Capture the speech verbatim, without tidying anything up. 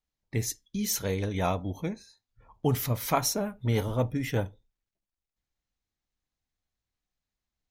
des Israel-Jahrbuches und Verfasser mehrerer Bücher.